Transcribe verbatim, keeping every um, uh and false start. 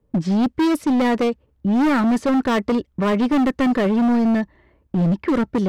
G P S ഇല്ലാതെ ഈ Amazon കാട്ടിൽ വഴി കണ്ടെത്താൻ കഴിയുമോ എന്ന് എനിക്കുറപ്പില്ല.